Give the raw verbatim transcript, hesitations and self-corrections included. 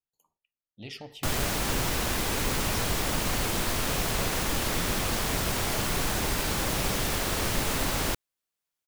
L'échantillon